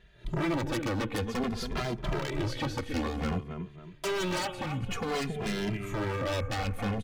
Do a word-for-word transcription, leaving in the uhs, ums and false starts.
We're going to take a look at some of the spy toys, just a few of them. There are lots of toys made for uh, Bond films.